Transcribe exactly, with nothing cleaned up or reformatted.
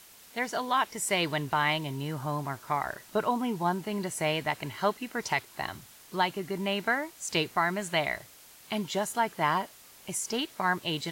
There's a lot to say when buying a new home or car, but only one thing to say that can help you protect them. Like a good neighbor, State Farm is there. And just like that, a State Farm agent